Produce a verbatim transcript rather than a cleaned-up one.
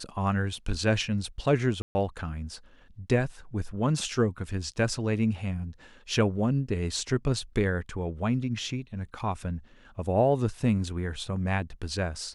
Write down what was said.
honors, possessions, pleasures of all kinds, death, with one stroke of his desolating hand, shall one day strip us bare to a winding sheet and a coffin of all the things we are so mad to possess.